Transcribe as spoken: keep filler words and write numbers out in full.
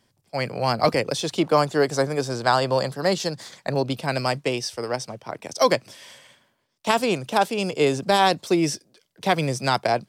point one. Okay, let's just keep going through it because I think this is valuable information and will be kind of my base for the rest of my podcast. Okay. Caffeine. Caffeine is bad. Please, caffeine is not bad.